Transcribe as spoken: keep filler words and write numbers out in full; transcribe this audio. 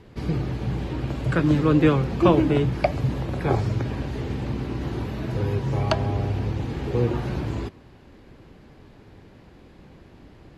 干你乱掉了，靠背。干。对吧？对。